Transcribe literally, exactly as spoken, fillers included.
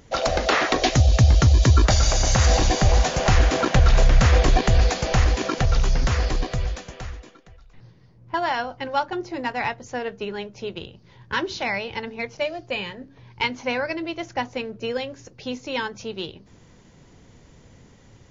Hello, and welcome to another episode of D-Link T V. I'm Sherry, and I'm here today with Dan, and today we're going to be discussing D-Link's P C on T V.